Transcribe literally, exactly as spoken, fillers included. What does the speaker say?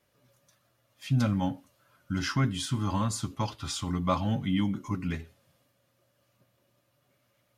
Finalement, le choix du souverain se porte sur le baron Hugh Audley.